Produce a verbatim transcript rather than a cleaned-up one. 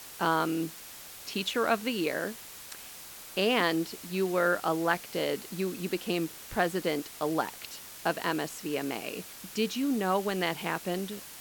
um, Teacher of the Year, and you were elected, you, you became president-elect of M S V M A. Did you know when that happened